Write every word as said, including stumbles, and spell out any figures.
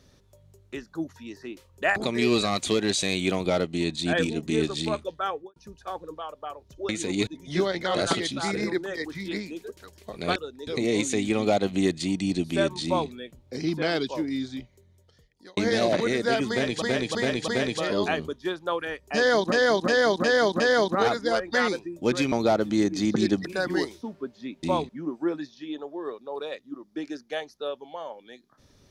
is goofy as hell. That How come you was on Twitter saying you don't gotta be a G D hey, to be a G? Who gives a fuck about what you talking about about on Twitter? He said you, you ain't gotta be a G D to be a G D. No, yeah, he said you don't gotta be a G D to be a G. And he mad at you, Easy. Yo, hell, what does that mean? Hey, but just know that. Hell, hell, hell, hell, hell. What does that mean? What you don't gotta be a G D to be? You a super G. You the realest G in the world. Know that. You the biggest gangster of them all, nigga.